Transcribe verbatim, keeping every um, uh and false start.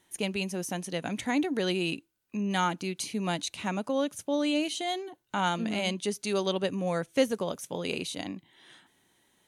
skin being so sensitive, I'm trying to really not do too much chemical exfoliation um, mm-hmm. and just do a little bit more physical exfoliation.